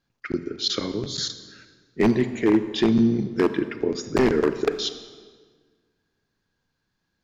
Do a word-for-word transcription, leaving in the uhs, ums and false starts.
to the south, indicating that it was there that